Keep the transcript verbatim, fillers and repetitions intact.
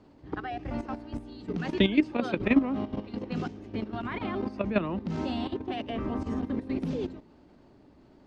A Bahia é prevenção ao suicídio. Mas tem isso? Faz setembro? Tem setembro, setembro amarelo. Não sabia não. Tem, que é, é consciência sobre suicídio.